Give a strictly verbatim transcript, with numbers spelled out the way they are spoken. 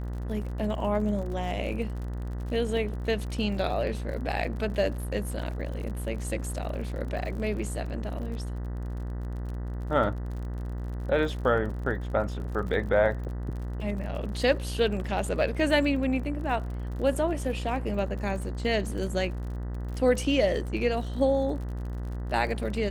like an arm and a leg. It was like fifteen dollars for a bag, but that's, it's not really. It's like six dollars for a bag, maybe seven dollars. Huh. That is pretty, pretty expensive for a big bag. I know. Chips shouldn't cost that much. Because, I mean, when you think about what's always so shocking about the cost of chips is like tortillas. You get a whole bag of tortillas